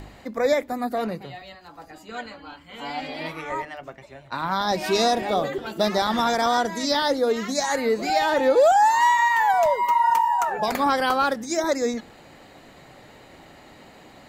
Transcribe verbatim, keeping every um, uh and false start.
¿Y proyectos no está bonito? Ya vienen las vacaciones, va. Ah, viene que ya vienen las vacaciones. Ah, es cierto. Donde vamos a grabar diario y diario y diario. ¡Uh! Vamos a grabar diario y...